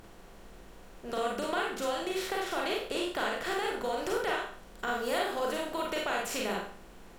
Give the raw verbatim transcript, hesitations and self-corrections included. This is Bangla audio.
নর্দমার জল নিষ্কাশনের এই কারখানার গন্ধটা আমি আর হজম করতে পারছি না।